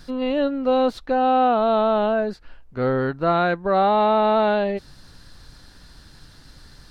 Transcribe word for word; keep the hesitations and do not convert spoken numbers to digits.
in the skies, gird thy bride.